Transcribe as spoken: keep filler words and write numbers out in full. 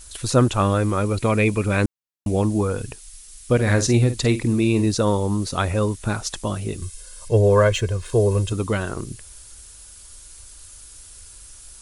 For some time I was not able to answer one word, but as he had taken me in his arms, I held fast by him, or I should have fallen to the ground.